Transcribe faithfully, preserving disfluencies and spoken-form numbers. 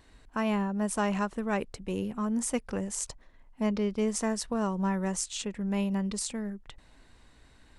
I am, as I have the right to be, on the sick list, and it is as well my rest should remain undisturbed.